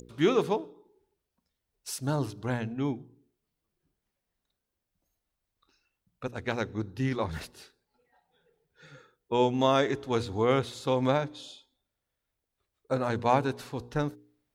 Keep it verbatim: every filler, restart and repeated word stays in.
beautiful. Smells brand new. But I got a good deal on it. Oh my, it was worth so much. And I bought it for ten